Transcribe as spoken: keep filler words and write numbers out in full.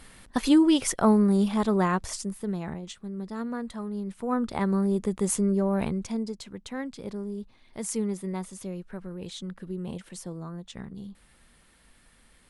A few weeks only had elapsed since the marriage when Madame Montoni informed Emily that the Signor intended to return to Italy as soon as the necessary preparation could be made for so long a journey.